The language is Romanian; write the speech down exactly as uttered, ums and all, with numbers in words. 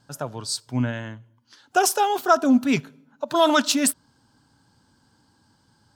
Asta vor spune, dar stai mă frate un pic, până la urmă ce este?